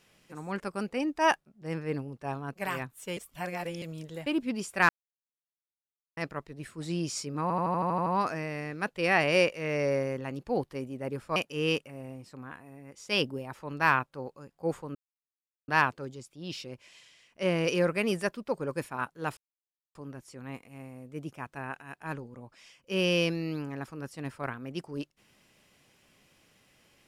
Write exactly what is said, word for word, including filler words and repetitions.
Sono molto contenta, benvenuta Mattia. Grazie, stargarei mille. Per i più distratti è proprio diffusissimo, eh, Mattea è eh, la nipote di Dario Fo e eh, insomma eh, segue, ha fondato, eh, cofondato, gestisce eh, e organizza tutto quello che fa la fondazione eh, dedicata a, a loro, e, mh, la fondazione Forame, di cui